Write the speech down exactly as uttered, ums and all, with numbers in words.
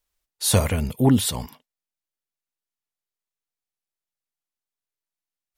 Sören Olsson.